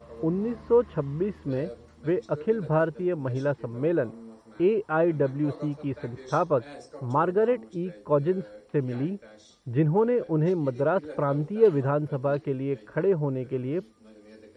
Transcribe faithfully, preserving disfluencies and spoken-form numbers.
उन्नीस सौ छब्बीस में वे अखिल भारतीय महिला सम्मेलन ए आई डब्ल्यू सी की संस्थापक मार्गरेट ई कॉजिन्स से मिली, जिन्होंने उन्हें मद्रास प्रांतीय विधानसभा के लिए खड़े होने के लिए